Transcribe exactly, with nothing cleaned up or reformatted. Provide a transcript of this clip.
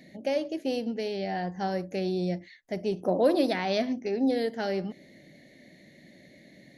cái cái phim về à, thời kỳ thời kỳ cổ như vậy á, kiểu như thời